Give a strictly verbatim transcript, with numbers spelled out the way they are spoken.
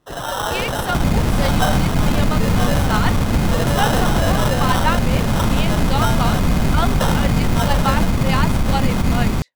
एक समूह संयोजित नियमक अनुसार दोसर समूहक पाला मे गेंद दऽ कऽ अंक अर्जित करबाक प्रयास करैत अछि।